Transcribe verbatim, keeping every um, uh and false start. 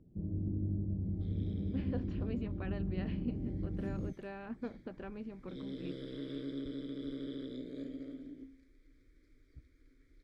Otra misión para el viaje, otra, otra, otra misión por cumplir.